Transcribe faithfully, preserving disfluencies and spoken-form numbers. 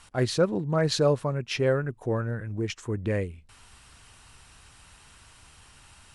I settled myself on a chair in a corner and wished for day.